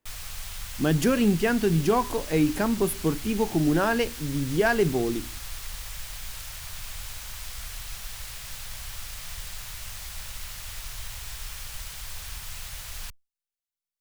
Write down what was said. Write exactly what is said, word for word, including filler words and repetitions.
Maggiore impianto di gioco è il campo sportivo comunale di Viale Voli.